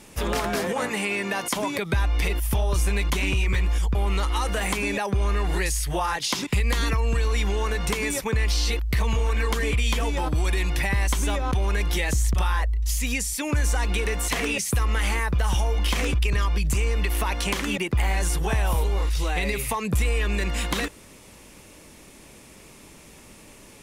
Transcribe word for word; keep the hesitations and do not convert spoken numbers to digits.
On the one hand, I talk about pitfalls in the game, and on the other hand, I want a wristwatch. And I don't really wanna dance when that shit come on the radio, but wouldn't pass up on a guest spot. See, as soon as I get a taste, I'ma have the whole cake, and I'll be damned if I can't eat it as well. And if I'm damned, then let